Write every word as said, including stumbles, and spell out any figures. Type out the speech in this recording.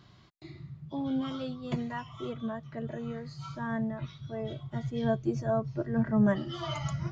Una leyenda afirma que el río Sana fue así bautizado por los romanos.